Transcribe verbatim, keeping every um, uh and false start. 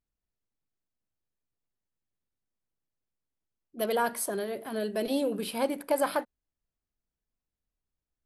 ده بالعكس، انا انا البانيه وبشهاده كذا حد.